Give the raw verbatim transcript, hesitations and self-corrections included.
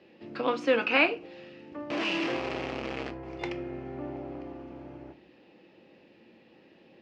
Come home soon, okay? Bye.